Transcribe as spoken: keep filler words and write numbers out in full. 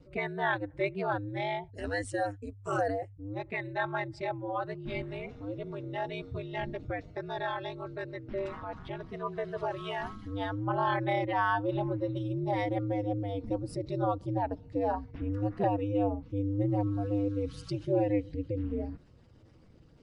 എന്നാ അകത്തേക്ക് വന്നേ? ഇപ്പൊ നിങ്ങക്ക് എന്താ മനുഷ്യ ബോധമില്ലേന്ന്? ഒരു മുന്നറിയിപ്പില്ലാണ്ട് പെട്ടെന്ന് ഒരാളെയും കൊണ്ടുവന്നിട്ട് ഭക്ഷണത്തിനുണ്ടെന്ന് പറയാ. ഞമ്മളാണ് രാവിലെ മുതൽ ഈ നേരം വരെ മേക്കപ്പ് സെറ്റ് നോക്കി നടക്കുക. നിങ്ങൾക്കറിയോ, ഇന്ന് നമ്മള് ലിപ്സ്റ്റിക് വരെ ഇട്ടിട്ടില്ല.